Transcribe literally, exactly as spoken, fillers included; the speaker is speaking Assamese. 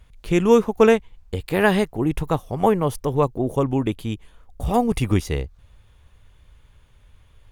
খেলুৱৈসকলে একেৰাহে কৰি থকা সময় নষ্ট হোৱা কৌশলবোৰ দেখি খং উঠি গৈছে।